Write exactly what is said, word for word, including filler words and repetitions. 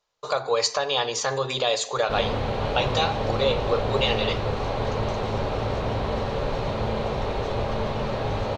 Azokako standean izango dira eskuragai, baita gure webgunean ere.